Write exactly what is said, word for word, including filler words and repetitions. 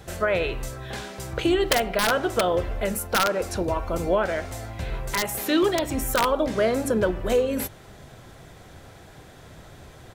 afraid. Peter then got on the boat and started to walk on water. As soon as he saw the winds and the waves